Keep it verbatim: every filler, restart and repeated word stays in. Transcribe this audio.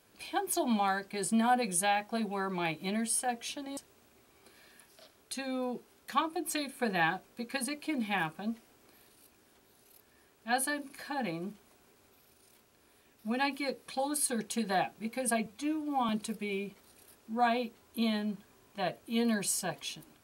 pencil mark is not exactly where my intersection is. To compensate for that, because it can happen, as I'm cutting, when I get closer to that, because I do want to be right in that intersection.